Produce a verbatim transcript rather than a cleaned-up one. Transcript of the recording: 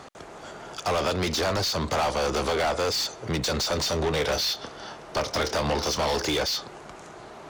A l'edat mitjana s'emprava de vegades mitjançant sangoneres per tractar moltes malalties.